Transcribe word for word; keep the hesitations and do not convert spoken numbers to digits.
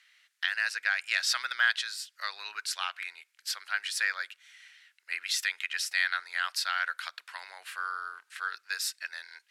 And as a guy, yeah, some of the matches are a little bit sloppy, and you, sometimes you say, like, maybe Sting could just stand on the outside or cut the promo for, for this, and then